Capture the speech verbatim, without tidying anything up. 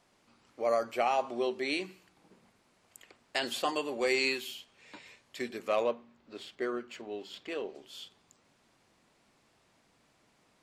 what our job will be, and some of the ways to develop the spiritual skills.